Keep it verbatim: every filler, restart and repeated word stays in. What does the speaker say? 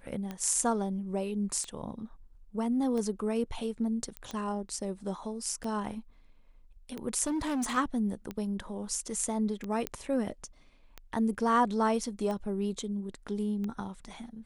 in a sullen rainstorm, when there was a grey pavement of clouds over the whole sky, it would sometimes happen that the winged horse descended right through it, and the glad light of the upper region would gleam after him.